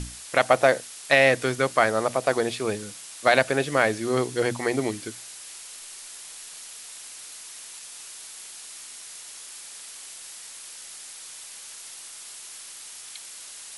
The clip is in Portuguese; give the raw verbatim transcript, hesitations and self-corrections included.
Pra Pata... É, Torres del Paine, lá na Patagônia chilena. Vale a pena demais, viu? Eu, eu recomendo muito.